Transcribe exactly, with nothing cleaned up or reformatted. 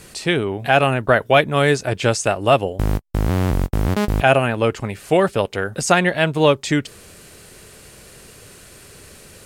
Two, add on a bright white noise at just that level. Add on a low twenty-four filter. Assign your envelope to